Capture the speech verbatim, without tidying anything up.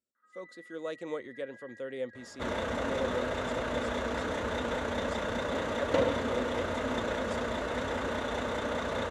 Folks, if you're liking what you're getting from thirty M P C,